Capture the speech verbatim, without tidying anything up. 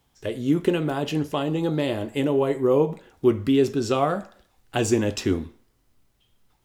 that you can imagine finding a man in a white robe would be as bizarre as in a tomb.